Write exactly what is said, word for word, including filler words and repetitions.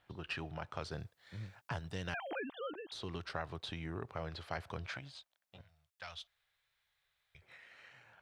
to go chill with my cousin. Mm-hmm. And then I solo traveled to Europe. I went to five countries. That was